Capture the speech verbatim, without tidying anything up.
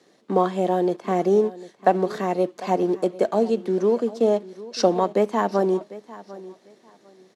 ماهرانه ترین و مخرب ترین ادعای دروغی که شما بتوانید